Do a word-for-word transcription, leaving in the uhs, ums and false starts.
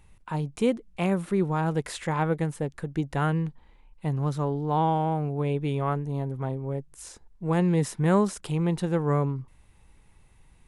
I did every wild extravagance that could be done and was a long way beyond the end of my wits when Miss Mills came into the room.